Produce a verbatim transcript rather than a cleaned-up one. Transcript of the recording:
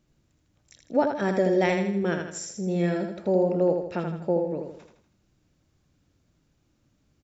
What are the landmarks near Telok Paku Road?